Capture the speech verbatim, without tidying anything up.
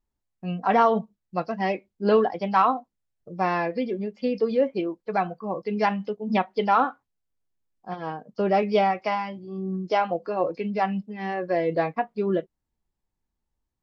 ừ, ở đâu và có thể lưu lại trên đó. Và ví dụ như khi tôi giới thiệu cho bà một cơ hội kinh doanh, tôi cũng nhập trên đó. À, tôi đã ra ca giao một cơ hội kinh doanh à, về đoàn khách du lịch